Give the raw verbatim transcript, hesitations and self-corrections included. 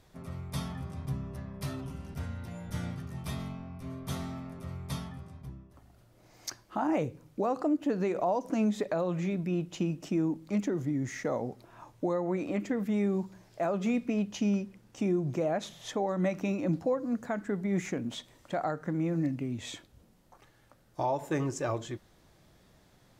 Hi, welcome to the All Things L G B T Q interview show, where we interview L G B T Q guests who are making important contributions to our communities. All Things L G B T